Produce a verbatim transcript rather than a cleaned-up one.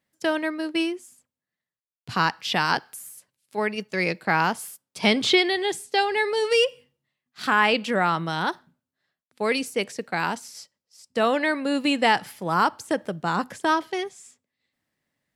stoner movies. Pot Shots, forty-three Across, tension in a stoner movie. High Drama, forty-six Across, stoner movie that flops at the box office.